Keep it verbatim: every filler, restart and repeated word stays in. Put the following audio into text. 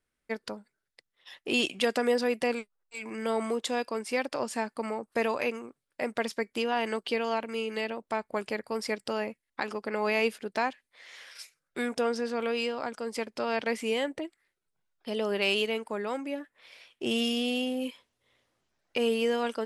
cierto. Y yo también soy del no mucho de concierto, o sea, como, pero en, en perspectiva de no quiero dar mi dinero para cualquier concierto de algo que no voy a disfrutar. Entonces solo he ido al concierto de Residente, que logré ir en Colombia, y he ido al